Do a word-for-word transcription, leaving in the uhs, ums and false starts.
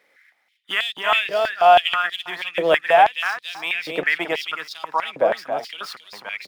Yeah, it does. Yeah, it does. Uh, and if you're going to do something like that, that means you can maybe get some of the top running backs. Let's go to some running backs.